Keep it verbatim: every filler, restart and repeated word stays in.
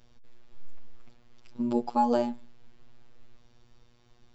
буква Л.